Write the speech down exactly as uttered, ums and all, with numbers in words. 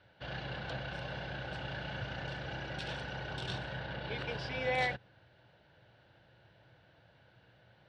You can see there.